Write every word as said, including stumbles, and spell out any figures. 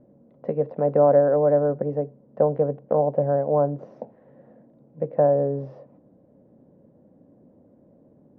to give to my daughter or whatever, but he's like, don't give it all to her at once, because